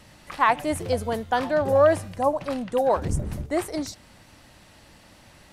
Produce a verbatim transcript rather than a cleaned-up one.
Practice is when thunder roars, go indoors. This is